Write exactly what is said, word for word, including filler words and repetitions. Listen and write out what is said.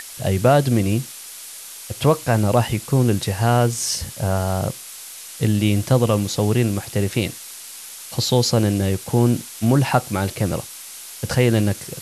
الايباد ميني اتوقع انه راح يكون الجهاز آه اللي ينتظر المصورين المحترفين، خصوصا انه يكون ملحق مع الكاميرا. تخيل انك